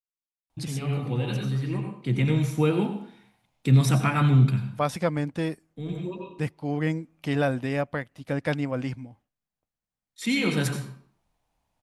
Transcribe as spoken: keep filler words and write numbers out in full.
Un señor con poderes, por así decirlo, que tiene un fuego que no se apaga nunca. Básicamente Un fuego. descubren que la aldea practica el canibalismo. Sí, o sea, es